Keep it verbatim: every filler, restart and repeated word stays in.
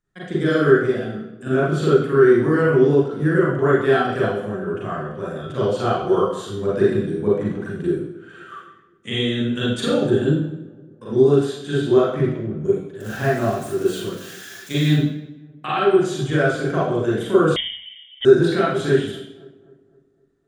Back together again in episode three. We're going to look, you're going to break down the California retirement plan and tell us how it works and what they can do, what people can do. And until then, let's just let people wait and hang on for this one. And I would suggest a couple of things. First, that this conversation is